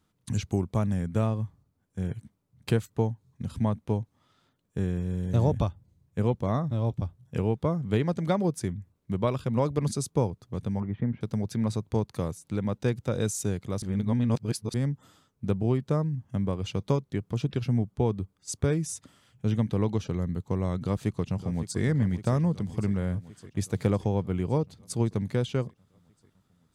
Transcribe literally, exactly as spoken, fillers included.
יש פה אולפן נהדר, אה, כיף פה, נחמד פה. אה, אירופה. אירופה, אה? אירופה. אירופה, ואם אתם גם רוצים, ובא לכם לא רק בנושא ספורט, ואתם מרגישים שאתם רוצים לעשות פודקאסט, למתג את העסק, לעשות גם מינות דברים, דברו איתם, הם ברשתות, פשוט תרשמו פוד ספייס, יש גם את הלוגו שלהם בכל הגרפיקות שאנחנו מוציאים, הם איתנו, אתם יכולים להסתכל אחורה ולראות, צרו איתם קשר.